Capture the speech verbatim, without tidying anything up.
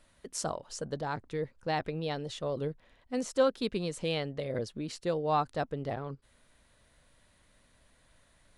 "It's so," said the doctor, clapping me on the shoulder, and still keeping his hand there as we still walked up and down.